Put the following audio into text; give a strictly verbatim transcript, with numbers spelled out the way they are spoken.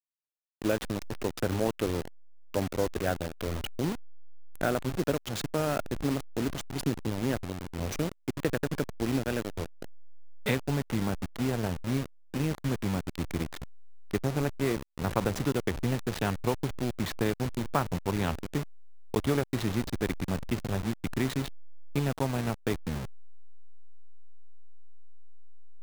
τουλάχιστον το θερμότερο των πρώτων τριάντα ετών, ας πούμε. Αλλά από εκεί και πέρα, όπως σας είπα, γιατί είμαστε πολύ προσεκτικοί στην επικοινωνία αυτών των προγνώσεων, γιατί διακατεύεται από πολύ μεγάλη ευαισθησία. Έχουμε κλιματική αλλαγή ή έχουμε κλιματική κρίση? Και θα ήθελα και να φανταστείτε ότι απευθύνεστε σε ανθρώπους που πιστεύουν, και υπάρχουν πολλοί άνθρωποι, ότι όλη αυτή η συζήτηση περί κλιματικής αλλαγής και κρίσης είναι ακόμα ένα fake news.